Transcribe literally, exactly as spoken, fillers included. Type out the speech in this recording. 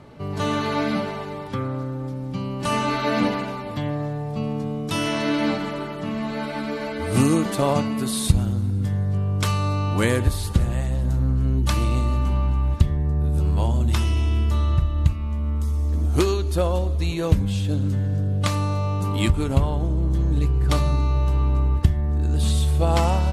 Who taught the sun where to stand in the morning? And who told the ocean you could only come this far?